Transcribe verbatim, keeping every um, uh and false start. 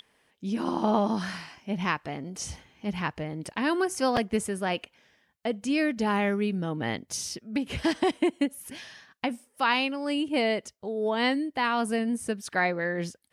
Y'all, it happened. It happened. I almost feel like this is like a Dear Diary moment because I finally hit one thousand subscribers.